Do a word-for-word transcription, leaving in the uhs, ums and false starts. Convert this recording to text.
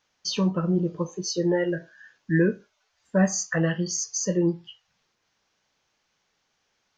parmi les professionnels le face à l'Aris Salonique.